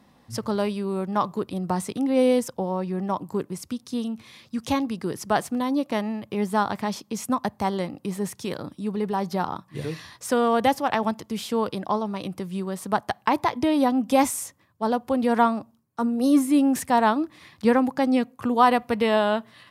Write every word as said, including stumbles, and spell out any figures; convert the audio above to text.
So kalau you're not good in bahasa Inggeris or you're not good with speaking, you can be good. Sebab sebenarnya kan Irzal Akash is not a talent, it's a skill. You boleh belajar. Yeah. So that's what I wanted to show in all of my interviewers. Sebab I tak ada yang guess, walaupun diorang amazing sekarang, diorang bukannya keluar daripada